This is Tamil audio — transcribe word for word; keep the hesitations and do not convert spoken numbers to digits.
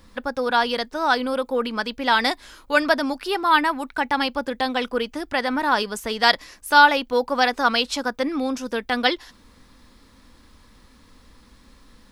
இருபத்தோராயிரத்து ஐநூறு கோடி மதிப்பிலான ஒன்பது முக்கியமான உட்கட்டமைப்பு திட்டங்கள் குறித்து பிரதமர் ஆய்வு செய்தார். சாலை போக்குவரத்து அமைச்சகத்தின் மூன்று திட்டங்கள்